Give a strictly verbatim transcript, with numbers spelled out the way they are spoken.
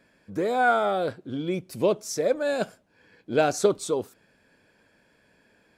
יודע לטוות צמח, לעשות סוף.